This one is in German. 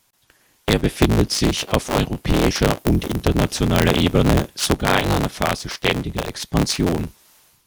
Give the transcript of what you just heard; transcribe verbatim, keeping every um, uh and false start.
Er befindet sich auf europäischer und internationaler Ebene sogar in einer Phase ständiger Expansion.